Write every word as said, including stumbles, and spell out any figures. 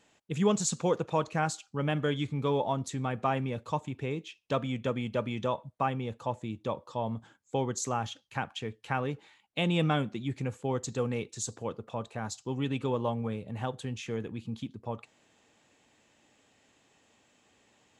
If you want to support the podcast, remember you can go onto my Buy Me a Coffee page, www.buymeacoffee.com forward slash capture Cali. Any amount that you can afford to donate to support the podcast will really go a long way and help to ensure that we can keep the podcast